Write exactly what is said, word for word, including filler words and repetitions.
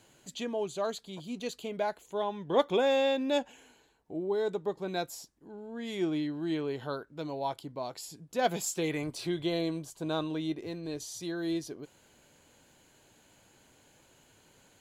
Jim Owczarski, he just came back from Brooklyn, where the Brooklyn Nets really, really hurt the Milwaukee Bucks. Devastating two games to none lead in this series. It was